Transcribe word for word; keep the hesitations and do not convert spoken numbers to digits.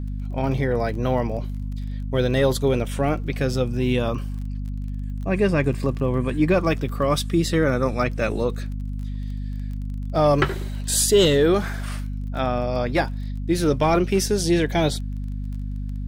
on here like normal, where the nails go in the front because of the, uh, well, I guess I could flip it over, but you got like the cross piece here, and I don't like that look. Um, so, uh, yeah, these are the bottom pieces. These are kind of